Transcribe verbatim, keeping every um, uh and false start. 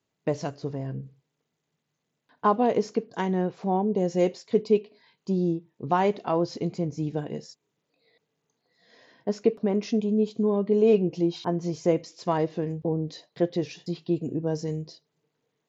besser zu werden. Aber es gibt eine Form der Selbstkritik, die weitaus intensiver ist. Es gibt Menschen, die nicht nur gelegentlich an sich selbst zweifeln und kritisch sich gegenüber sind.